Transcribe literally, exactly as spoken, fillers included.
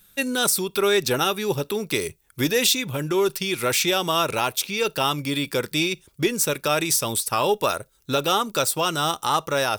ક્રેમલિનના સૂત્રોએ જણાવ્યું હતું કે, વિદેશી ભંડોળથી રશિયામાં રાજકીય કામગીરી કરતી બિનસરકારી સંસ્થાઓ પર લગામ કસવાના આ પ્રયાસ